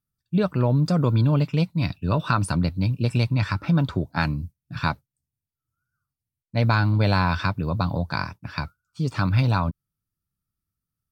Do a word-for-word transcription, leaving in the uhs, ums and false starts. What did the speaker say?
เลือกล้มเจ้าโดมิโนเล็กๆเนี่ยหรือว่าความสำเร็จเล็กๆเนี่ยครับให้มันถูกอันนะครับในบางเวลาครับหรือว่าบางโอกาสนะครับที่จะทำให้เรา